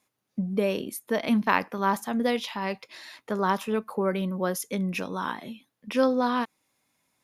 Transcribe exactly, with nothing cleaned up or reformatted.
days. The in fact, the last time that I checked, the last recording was in July. July.